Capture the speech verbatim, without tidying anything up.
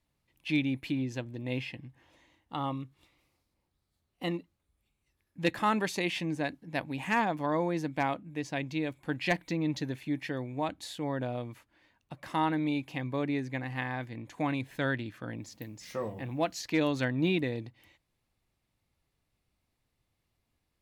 G D Ps of the nation. Um, and the conversations that, that we have are always about this idea of projecting into the future what sort of economy Cambodia is going to have in twenty thirty, for instance, sure. and what skills are needed.